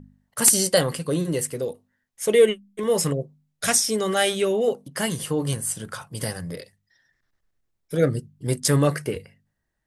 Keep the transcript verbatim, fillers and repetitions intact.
歌詞自体も結構いいんですけど、それよりもその歌詞の内容をいかに表現するかみたいなんで、それがめ、めっちゃうまくて。